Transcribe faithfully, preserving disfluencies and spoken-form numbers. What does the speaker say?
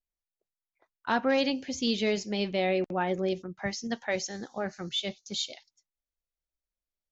Operating procedures may vary widely from person to person or from shift to shift.